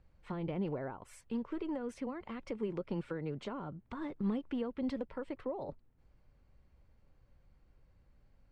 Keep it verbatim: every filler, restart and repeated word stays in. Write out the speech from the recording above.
Find anywhere else, including those who aren't actively looking for a new job, but might be open to the perfect role.